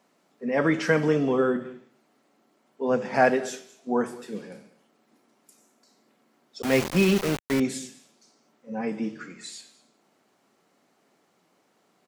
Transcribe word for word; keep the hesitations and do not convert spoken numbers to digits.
then every trembling word will have had its worth to him. So may he increase and I decrease.